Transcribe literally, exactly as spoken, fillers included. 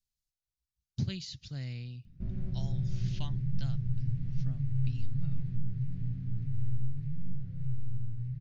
place play all funked up from B M O.